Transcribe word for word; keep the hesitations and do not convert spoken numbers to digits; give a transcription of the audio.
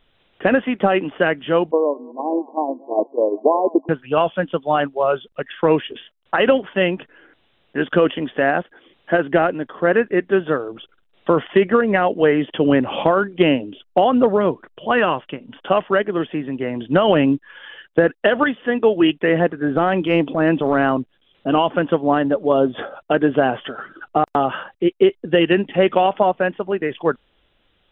Tennessee Titans sacked Joe Burrow nine times that day. Why? Because the offensive line was atrocious. I don't think this coaching staff has gotten the credit it deserves for figuring out ways to win hard games on the road, playoff games, tough regular season games, knowing that every single week they had to design game plans around an offensive line that was a disaster. Uh, it, it, they didn't take off offensively. They scored